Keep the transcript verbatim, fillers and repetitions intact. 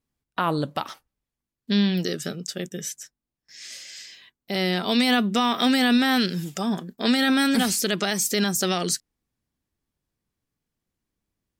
Alba. Mm, det är fint faktiskt. Eh, om, era ba- om era män barn Om era män röstade på S D i nästa val